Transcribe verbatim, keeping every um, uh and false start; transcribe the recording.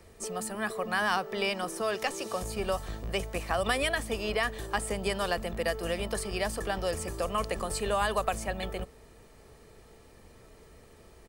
En una jornada a pleno sol, casi con cielo despejado. Mañana seguirá ascendiendo la temperatura. El viento seguirá soplando del sector norte con cielo algo a parcialmente nublado.